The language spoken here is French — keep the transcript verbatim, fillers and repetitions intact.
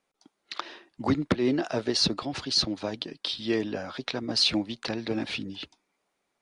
Gwynplaine avait ce grand frisson vague qui est la réclamation vitale de l'infini.